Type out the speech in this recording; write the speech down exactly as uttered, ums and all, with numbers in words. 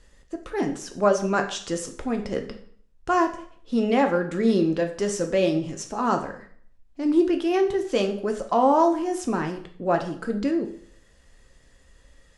The prince was much disappointed, but he never dreamed of disobeying his father, and he began to think with all his might what he could do.